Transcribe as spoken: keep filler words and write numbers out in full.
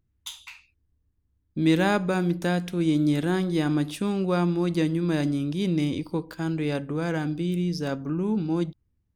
Miraba mitatu yenye rangi ya machungwa moja nyuma ya nyingine iko kando ya duara mbili za blue moja